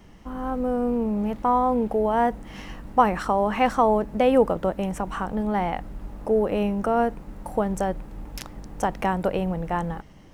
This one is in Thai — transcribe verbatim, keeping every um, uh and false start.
ว่ามึงไม่ต้องกูว่าปล่อยเขาให้เขาได้อยู่กับตัวเองสักพักนึงแหละกูเองก็ควรจะจัดการตัวเองเหมือนกันอะ